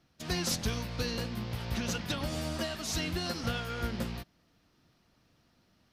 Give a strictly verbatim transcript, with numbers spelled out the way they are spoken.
They're stupid, cause I don't ever seem to learn.